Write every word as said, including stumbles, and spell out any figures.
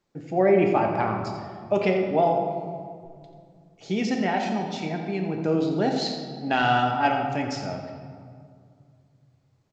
four eighty-five pounds. Okay, well, he's a national champion with those lifts? Nah, I don't think so.